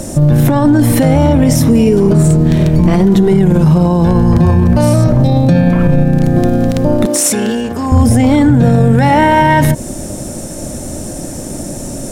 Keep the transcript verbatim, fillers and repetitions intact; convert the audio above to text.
from the Ferris wheels and mirror halls. But seagulls in the raft